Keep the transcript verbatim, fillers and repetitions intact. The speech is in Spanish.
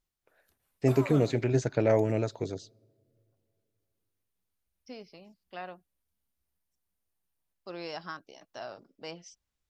Siento que uno siempre le saca la buena a las cosas. Sí, sí, claro. Porque, ajá, tía, tal vez.